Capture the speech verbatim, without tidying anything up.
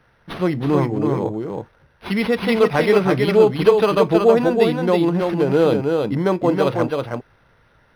수석이 무너진 거고요. 집이 새 채인 걸 발견해서 위로 부적절하다 보고했는데 임명을 했으면은 임명권자가 잘못